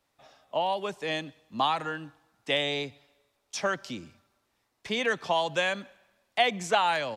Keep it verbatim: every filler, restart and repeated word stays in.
all within modern day Turkey. Peter called them exiles.